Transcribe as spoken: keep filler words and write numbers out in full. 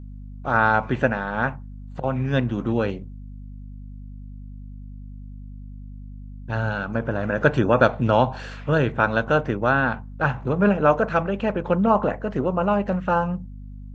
อ่าปริศนาซ่อนเงื่อนอยู่ด้วยอ่าไม่เป็นไรไม่เป็นไรก็ถือว่าแบบเนาะเฮ้ยฟังแล้วก็ถือว่าอ่ะถือว่าไม่เป็นไรเราก็ทำได้แค่เป็นคนนอกแหละก็ถือว่ามาเล่าให้กันฟัง